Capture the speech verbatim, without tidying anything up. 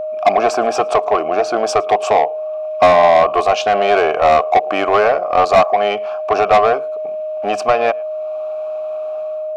a může si vymyslet cokoliv. Může si vymyslet to, co do značné míry kopíruje zákonný požadavek, nicméně